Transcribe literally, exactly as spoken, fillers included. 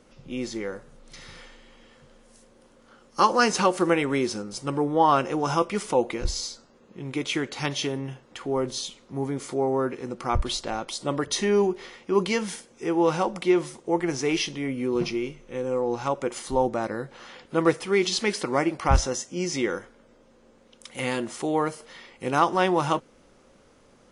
easier. Outlines help for many reasons. Number one, it will help you focus and get your attention towards moving forward in the proper steps. Number two, it will give it will help give organization to your eulogy, and it will help it flow better. Number three, it just makes the writing process easier. And fourth, an outline will help